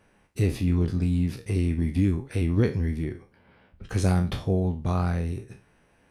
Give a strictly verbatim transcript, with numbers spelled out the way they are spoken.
if you would leave a review, a written review, because I'm told by